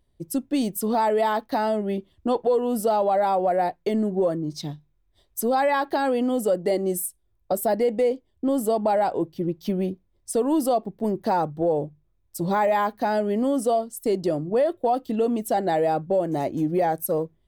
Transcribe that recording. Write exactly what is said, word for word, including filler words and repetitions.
tupu ị tụgharịa aka nri n'okporo ụzọ awara awara Enugu-Onitsha. Tụgharịa aka nri n'ụzọ Dennis Osadebe n'ụzọ gbara okirikiri, soro ụzọ ọpụpụ nke abụọ. Tụgharịa aka nri n'ụzọ Stadium wee kwọọ kilomita narị abụọ na iri atọ.